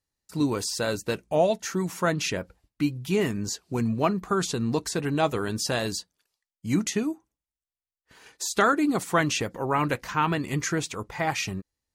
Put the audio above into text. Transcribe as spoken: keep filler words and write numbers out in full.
Lewis says that all true friendship begins when one person looks at another and says, "You too?" Starting a friendship around a common interest or passion